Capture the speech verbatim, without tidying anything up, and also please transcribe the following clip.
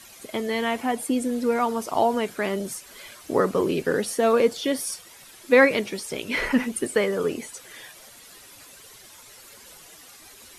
And then I've had seasons where almost all my friends were believers. So it's just very interesting, to say the least.